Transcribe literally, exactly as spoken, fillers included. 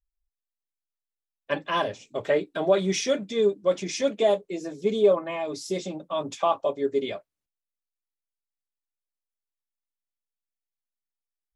and add it, okay? And what you should do, what you should get is a video now sitting on top of your video.